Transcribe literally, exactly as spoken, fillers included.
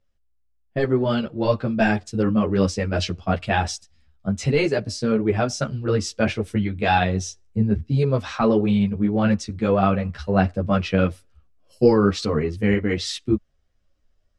Hey everyone, welcome back to the Remote Real Estate Investor Podcast. On today's episode, we have something really special for you guys. In the theme of Halloween, we wanted to go out and collect a bunch of horror stories, very, very spooky